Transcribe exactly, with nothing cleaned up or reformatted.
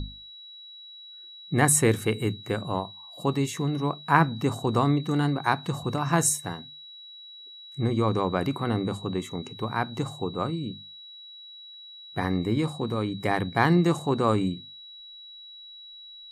نه صرف ادعا، خودشون رو عبد خدا میدونن و عبد خدا هستن. اینو یادآوری کنن به خودشون که تو عبد خدایی، بنده خدایی، در بند خدایی.